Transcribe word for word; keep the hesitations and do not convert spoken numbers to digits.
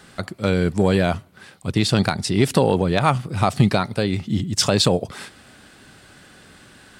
øh, hvor jeg, og det er så en gang til efteråret, hvor jeg har haft min gang der i, i, i tres år.